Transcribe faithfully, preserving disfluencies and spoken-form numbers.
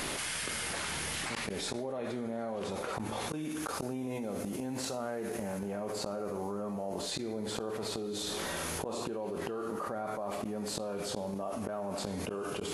Okay, so what I do now is a complete cleaning of the inside and the outside of the rim, all the sealing surfaces, plus get all the dirt and crap off the inside so I'm not balancing dirt just